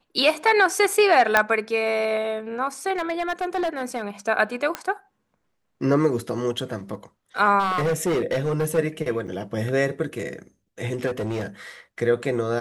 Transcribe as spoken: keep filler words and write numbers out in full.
Y esta no sé si verla porque no sé, no me llama tanto la atención esta. ¿A ti te gustó? No me gustó mucho tampoco. Es Ah, decir, es una serie que, bueno, la puedes ver porque es entretenida. Creo que no